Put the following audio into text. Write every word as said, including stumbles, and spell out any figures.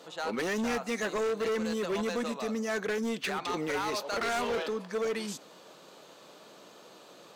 У меня нет никакого времени, вы не будете меня ограничивать, у меня есть право тут говорить.